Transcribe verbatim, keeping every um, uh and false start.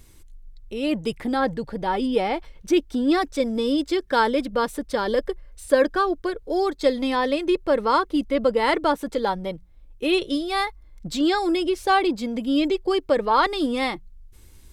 एह् दिक्खना दुखदाई ऐ जे कि'यां चेन्नई च कालज बस्स चालक सड़का उप्पर होर चलने आह्‌लें दी परवाह् कीते बगैर बस्स चलांदे न। एह् इ'यां ऐ जि'यां उ'नें गी साढ़ी जिंदगियें दी कोई परवाह् नेईं ऐ।